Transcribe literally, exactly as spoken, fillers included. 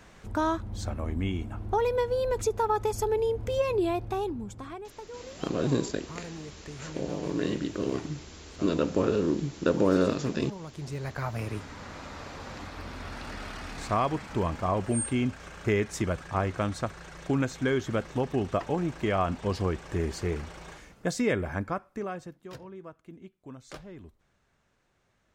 Ka? Sanoi Miina. Olimme viimeksi tavatessamme niin pieniä, että en muista hänestä juuri. I wasn't sick for many people. No, the boiler room, the boiler or something. Minullakin siellä kaveri. Saavuttuaan kaupunkiin he etsivät aikansa, kunnes löysivät lopulta oikeaan osoitteeseen. Ja siellähän kattilaiset jo olivatkin ikkunassa heilut.